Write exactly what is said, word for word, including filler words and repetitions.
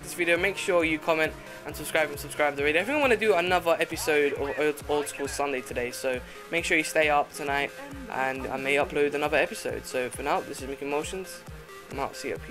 this video, make sure you comment and subscribe and subscribe to the video. I think I want to do another episode of Old, Old School Sunday today, so make sure you stay up tonight and I may upload another episode. So for now, this is Mickey Motions. I'm out. See you.